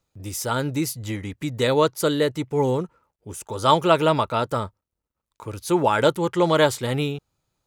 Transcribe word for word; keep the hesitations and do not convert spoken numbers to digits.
दिसान दीस जी.डी.पी. देंवत चल्ल्या ती पळोवन हुस्को जावंक लागला म्हाका आतां. खर्च वाडत वतलो मरे असल्यांनी.